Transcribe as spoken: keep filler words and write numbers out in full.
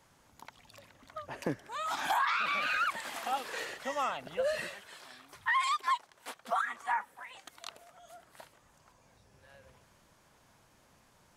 Oh, come on. You don't my buns are freezing.